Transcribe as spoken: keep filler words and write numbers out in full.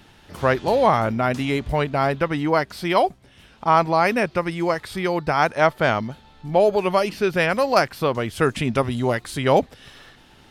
Kreitlow on ninety-eight point nine W X C O, online at W X C O dot F M. Mobile devices and Alexa by searching W X C O.